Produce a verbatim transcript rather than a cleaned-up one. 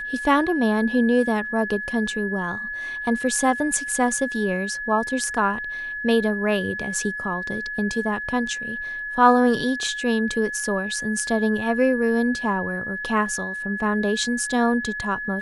He found a man who knew that rugged country well, and for seven successive years Walter Scott made a raid, as he called it, into that country, following each stream to its source and studying every ruined tower or castle from foundation stone to topmost